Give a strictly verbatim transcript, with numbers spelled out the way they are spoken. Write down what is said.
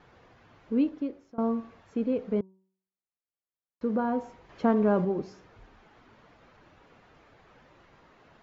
Wicked Song Sidik bin Subhas Chandra Bose.